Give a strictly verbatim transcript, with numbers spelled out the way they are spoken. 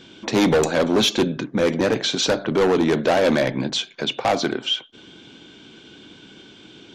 table have listed magnetic susceptibility of diamagnets as positives.